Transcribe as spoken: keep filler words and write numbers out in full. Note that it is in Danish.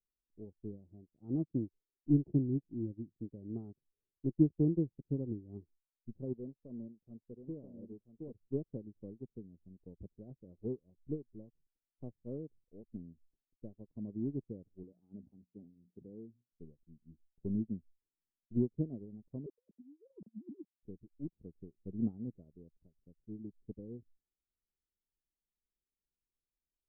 ordfører Hans Andersen i en kronik i Avisen Danmark. Mathias Bonde fortæller mere. De tre venstremænd konstaterer, at et stort flertal i Folketinget, som går på tværs af rød og blå blok, har fredet ordningen. Derfor kommer vi ikke til at rulle Arne-pensionen tilbage, skriver de i kronikken. Vi erkender, at den er kommet til utryghed for de mange, der er ved at trække sig tidligt tilbage.